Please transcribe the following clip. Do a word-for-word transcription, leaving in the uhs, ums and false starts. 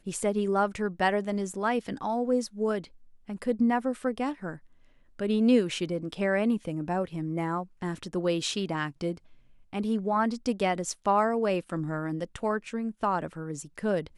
He said he loved her better than his life and always would, and could never forget her. But he knew she didn't care anything about him now, after the way she'd acted, and he wanted to get as far away from her and the torturing thought of her as he could.